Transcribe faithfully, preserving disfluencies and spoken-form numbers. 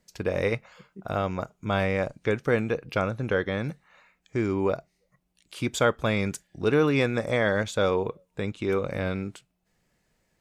today. Um, my good friend Jonathan Durgan, who keeps our planes literally in the air. So thank you. And